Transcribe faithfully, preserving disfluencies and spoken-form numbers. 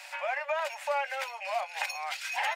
Bari ba mu fa na mu mu.